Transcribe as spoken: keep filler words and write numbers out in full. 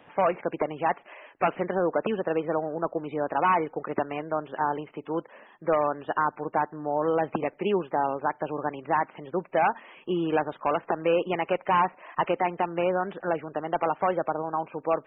folls capitanejats pels centres educatius a través d'una comissió de treball. Concretament, doncs, l'Institut doncs, ha portat molt les directrius dels actes organitzats, sens dubte, i les escoles també, i en aquest cas, aquest any també doncs, l'Ajuntament de Palafolls, a part de donar un suport